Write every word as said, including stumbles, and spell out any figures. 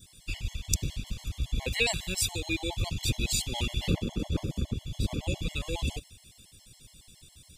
But yeah, that's what we woke up to this morning. So I'm hoping the road